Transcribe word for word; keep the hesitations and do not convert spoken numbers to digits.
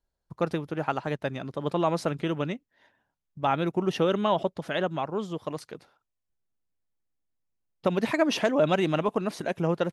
فكرتك بتقولي على حاجه تانية. انا طب بطلع مثلا كيلو بانيه، بعمله كله شاورما واحطه في علب مع الرز وخلاص كده. طب ما دي حاجه مش حلوه يا مريم، انا باكل نفس الاكل اهو